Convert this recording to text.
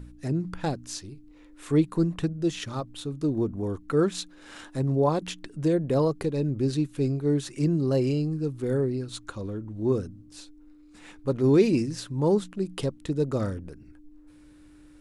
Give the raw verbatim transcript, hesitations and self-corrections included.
and Patsy frequented the shops of the woodworkers and watched their delicate and busy fingers inlaying the various colored woods. But Louise mostly kept to the garden.